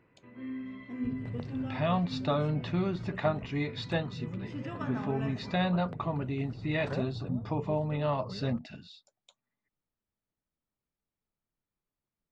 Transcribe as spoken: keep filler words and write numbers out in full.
Poundstone tours the country extensively, performing stand-up comedy in theatres and performing arts centres.